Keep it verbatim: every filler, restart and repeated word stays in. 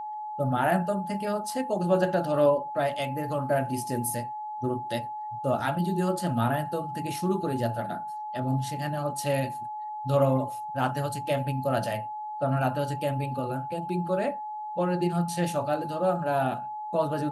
তো মারান্তম থেকে হচ্ছে কক্সবাজারটা ধরো প্রায় এক দেড় ঘন্টার ডিস্টেন্সে, দূরত্বে। তো আমি যদি হচ্ছে মারান্তম থেকে শুরু করি যাত্রাটা, এবং সেখানে হচ্ছে ধরো রাতে হচ্ছে ক্যাম্পিং করা যায়, কারণ রাতে হচ্ছে ক্যাম্পিং করলাম, ক্যাম্পিং করে পরের দিন হচ্ছে সকালে ধরো আমরা কক্সবাজার